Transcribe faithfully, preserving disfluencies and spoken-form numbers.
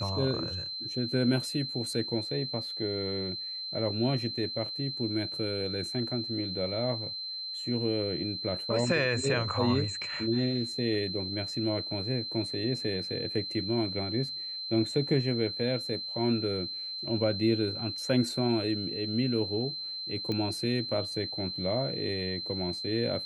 Dans, Je, euh, je te remercie pour ces conseils parce que, alors moi, j'étais parti pour mettre euh, les cinquante mille dollars sur euh, une oui, plateforme. c'est, c'est un Et ça grand y est, risque. mais c'est, donc merci de m'avoir conseillé, conseillé, c'est c'est effectivement un grand risque. Donc ce que je vais faire, c'est prendre, euh, on va dire, entre cinq cents et, et mille euros et commencer par ces comptes-là et commencer à